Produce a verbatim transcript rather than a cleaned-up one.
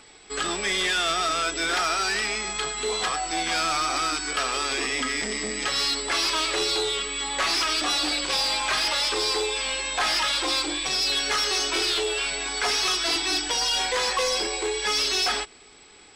हम याद आए, बहुत याद आए।